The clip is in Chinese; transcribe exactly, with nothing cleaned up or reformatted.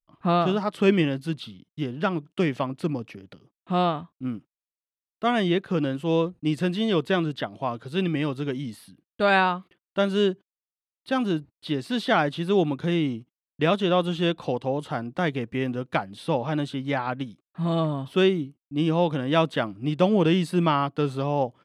就是他催眠了自己，也让对方这么觉得。嗯，当然也可能说你曾经有这样子讲话，可是你没有这个意思。对啊，但是这样子解释下来，其实我们可以了解到这些口头禅带给别人的感受和那些压力。所以你以后可能要讲你懂我的意思吗的时候，